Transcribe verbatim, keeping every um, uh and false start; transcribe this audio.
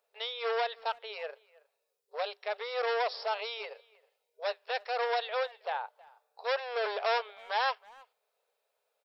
الغني والفقير والكبير والصغير والذكر والأنثى، كل الأمة